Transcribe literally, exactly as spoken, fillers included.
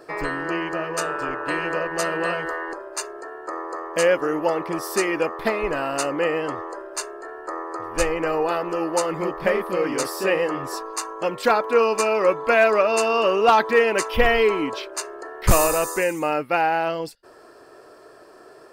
To leave, I want to give up my wife. Everyone can see the pain I'm in. They know I'm the one who'll pay for your sins. I'm trapped over a barrel, locked in a cage, caught up in my vows.